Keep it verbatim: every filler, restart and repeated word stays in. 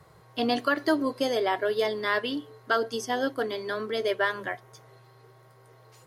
Es el cuarto buque de la Royal Navy bautizado con el nombre de Vanguard.